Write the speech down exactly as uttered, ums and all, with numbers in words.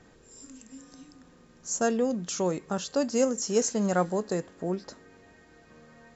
салют джой а что делать если не работает пульт